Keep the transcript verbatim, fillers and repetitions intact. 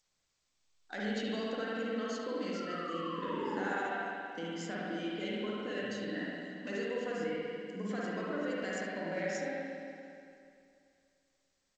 A gente volta naquele nosso começo, né? Tem que priorizar, tem que saber que é importante, né? Mas eu vou fazer, vou fazer, vou aproveitar essa conversa